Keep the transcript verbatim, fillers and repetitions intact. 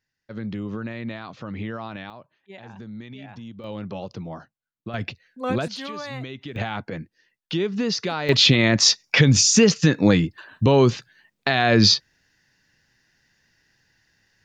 Devin Duvernay now from here on out yeah. as the mini yeah. Debo in Baltimore. Like, let's, let's just it. make it happen. Give this guy a chance consistently, both as